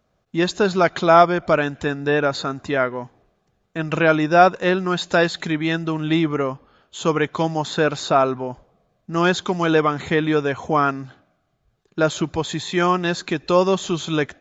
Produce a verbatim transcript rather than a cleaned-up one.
Y esta es la clave para entender a Santiago. En realidad, él no está escribiendo un libro sobre cómo ser salvo. No es como el Evangelio de Juan. La suposición es que todos sus lectores